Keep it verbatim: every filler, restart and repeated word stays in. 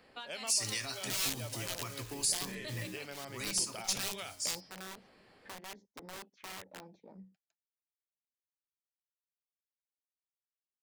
Segnerà tre punti al quarto posto nel Race of Champions.